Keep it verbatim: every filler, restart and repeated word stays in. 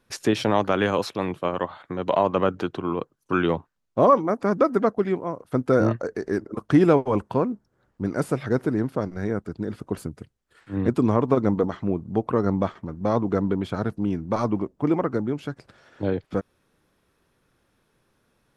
ستيشن اقعد عليها اصلا، فاروح بقعد ابدل طول الوقت طول اليوم. اه، ما انت هتبدل بقى كل يوم. اه فانت مم. القيل والقال من اسهل الحاجات اللي ينفع ان هي تتنقل في كول سنتر. مم. انت النهارده جنب محمود، بكره جنب احمد، بعده جنب مش عارف مين، بعده ج... كل مره جنبيهم شكل. ايوه.